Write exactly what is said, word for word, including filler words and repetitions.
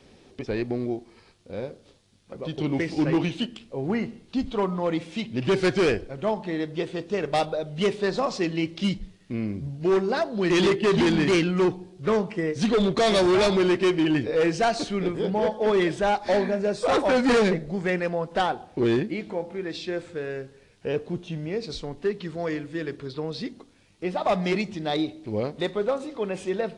Ça y est, bongo. Hein? Titre honorifique. Oui, titre honorifique. Les bienfaiteurs. Donc, les bienfaiteurs. Bah, bienfaisant, c'est l'équi. Bola de l'eau. Donc, ça soulèvement ou ça organisation gouvernementale, oui. Y compris les chefs euh, euh, coutumiers, ce sont eux qui vont élever les présidents Zik. Et ça va mériter naïe. Ouais. Les présidents Zik, on s'élève